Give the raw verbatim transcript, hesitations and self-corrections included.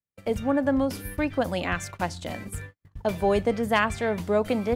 is one of the most frequently asked questions. Avoid the disaster of broken dishes